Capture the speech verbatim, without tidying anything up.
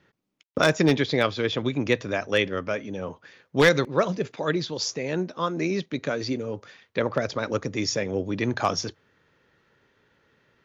That's an interesting observation. We can get to that later about, you know, where the relative parties will stand on these, because, you know, Democrats might look at these saying, well, we didn't cause this